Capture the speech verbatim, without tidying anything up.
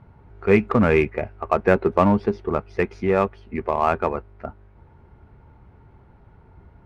kõik on õige, aga teatud vanuses tuleb seksi jaoks juba aega võtta.